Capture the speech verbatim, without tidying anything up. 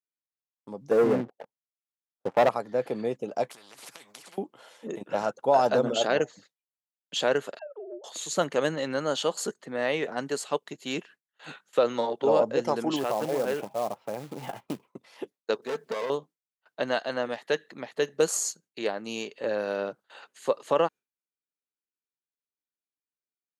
مبدئيًا إمم. في فرحك ده كمية الأكل اللي أنت هتجيبه أنت هتكُع أ أنا دم مش قلبك. عارف مش عارف وخصوصًا كمان إن أنا شخص اجتماعي عندي أصحاب كتير، لو فالموضوع قضيتها اللي فول مش هاعزمه وطعمية مش هي هتعرف فاهم؟ يعني ده بجد آه، أنا أنا محتاج محتاج بس يعني آآ ف فرح